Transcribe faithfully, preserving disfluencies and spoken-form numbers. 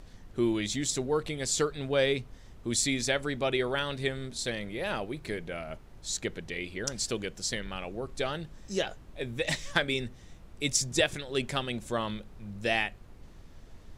who is used to working a certain way, who sees everybody around him saying, yeah, we could uh, skip a day here and still get the same amount of work done. Yeah. I mean, it's definitely coming from that